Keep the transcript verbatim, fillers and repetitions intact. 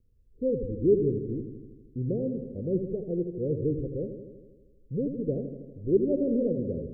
সেই ভিডিঅ' গেমটো ইমান সমস্যা আৰু ক্ৰেছ হৈ থাকে মোৰ কিবা বলিয়া বন্ধ লাগি যায়